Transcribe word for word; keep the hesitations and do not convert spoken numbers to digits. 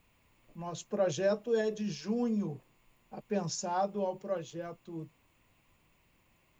Nosso projeto é de junho, apensado ao projeto